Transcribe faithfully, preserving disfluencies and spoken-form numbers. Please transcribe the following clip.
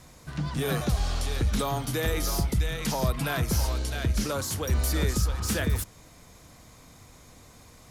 Yeah, long days, hard nights, blood, sweat, and tears, sacrifice.